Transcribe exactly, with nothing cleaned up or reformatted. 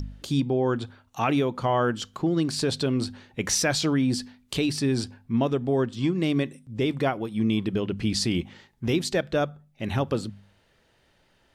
keyboards, audio cards, cooling systems, accessories, cases, motherboards, you name it, they've got what you need to build a P C. They've stepped up and helped us